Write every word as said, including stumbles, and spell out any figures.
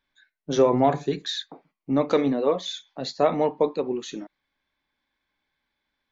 Zoomòrfics no caminadors està molt poc evolucionat.